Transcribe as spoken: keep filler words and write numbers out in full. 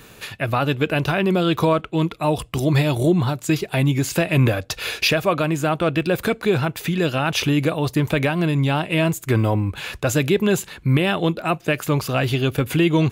Erwartet wird ein Teilnehmerrekord und auch drumherum hat sich einiges verändert. Cheforganisator Detlef Köpke hat viele Ratschläge aus dem vergangenen Jahr ernst genommen. Das Ergebnis: mehr und abwechslungsreichere Verpflegung,